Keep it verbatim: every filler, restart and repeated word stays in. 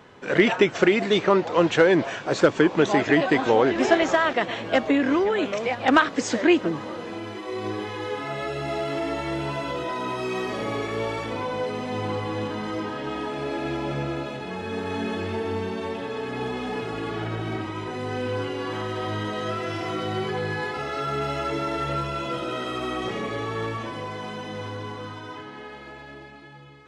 Richtig friedlich und, und schön. Also da fühlt man sich richtig wohl. Wie soll ich sagen? Er beruhigt, er macht mich zufrieden.